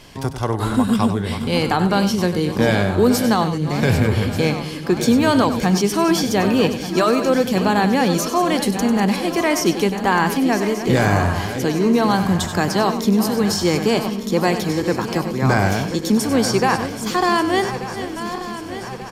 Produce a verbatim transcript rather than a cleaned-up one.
더 타러 막 가보네. 예, 난방 시설돼 있고 네. 온수 나오는데 예, 그 김현옥 당시 서울시장이 여의도를 개발하면 이 서울의 주택난을 해결할 수 있겠다 생각을 했대요. 예. 그래서 유명한 건축가죠 김수근 씨에게 개발 계획을 맡겼고요. 네. 이 김수근 씨가 사람은